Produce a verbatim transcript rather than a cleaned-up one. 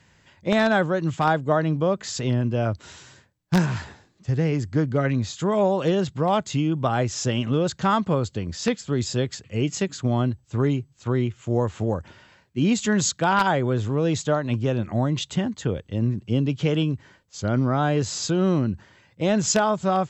And I've written five gardening books, and uh, today's Good Gardening Stroll is brought to you by Saint Louis Composting, six three six, eight six one, three three four four. The eastern sky was really starting to get an orange tint to it, in, indicating sunrise soon. And south of